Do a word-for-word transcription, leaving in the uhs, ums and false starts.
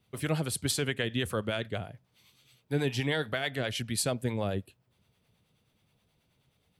if you don't have a specific idea for a bad guy, then the generic bad guy should be something like